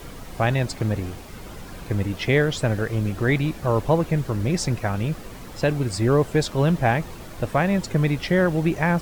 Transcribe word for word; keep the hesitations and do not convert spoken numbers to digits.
Finance Committee. Committee Chair Senator Amy Grady, a Republican from Mason County, said with zero fiscal impact, the Finance Committee Chair will be asked